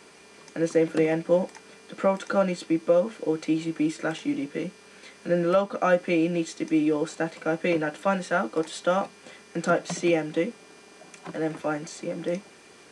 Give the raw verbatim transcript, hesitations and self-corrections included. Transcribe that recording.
and the same for the endport. The protocol needs to be both, or T C P slash U D P. And then the local I P needs to be your static I P. Now to find this out, go to start and type C M D, and then find C M D.